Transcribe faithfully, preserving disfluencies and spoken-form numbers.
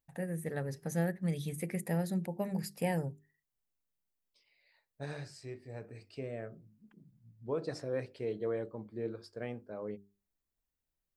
desde la vez pasada que me dijiste que estabas un poco angustiado. Ah, sí, fíjate, es que vos ya sabes que yo voy a cumplir los treinta hoy.